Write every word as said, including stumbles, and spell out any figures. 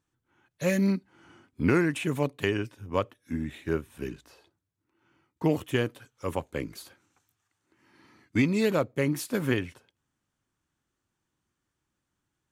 En Neultje vertelt wat Uutje wilt. Kortjet over Pinkster. Wanneer dat Pinkster wilt,